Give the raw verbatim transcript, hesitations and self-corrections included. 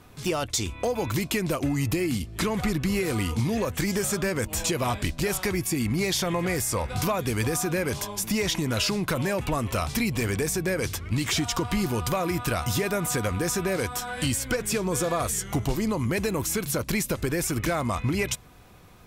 Dioči. Ovog vikenda u Ideji krompir bijeli nula trideset devet, ćevapi, pljeskavice i miješano meso dva devedeset devet, stješnjena šunka Neoplanta tri devedeset devet, Nikšićko pivo dva litra jedan sedamdeset devet i specijalno za vas kupovinom medenog srca trista pedeset grama mliječ